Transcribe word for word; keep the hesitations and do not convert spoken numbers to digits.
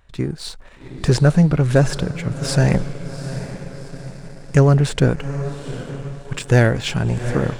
use. 'Tis nothing but a vestige of the same, ill understood, which there is shining through.